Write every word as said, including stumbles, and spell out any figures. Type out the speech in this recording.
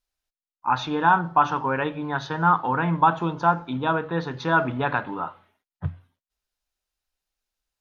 Hasieran pasoko eraikina zena orain batzuentzat hilabetez etxea bilakatu da.